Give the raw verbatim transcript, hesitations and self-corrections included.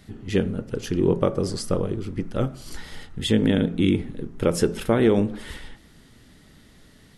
ziemne, te, czyli łopata została już bita w ziemię i prace trwają.